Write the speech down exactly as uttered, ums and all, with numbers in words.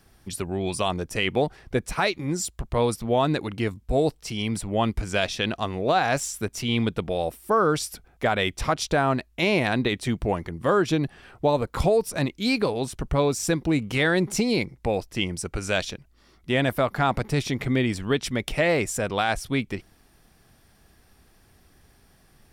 The rules on the table. The Titans proposed one that would give both teams one possession unless the team with the ball first got a touchdown and a two-point conversion, while the Colts and Eagles proposed simply guaranteeing both teams a possession. The N F L Competition Committee's Rich McKay said last week that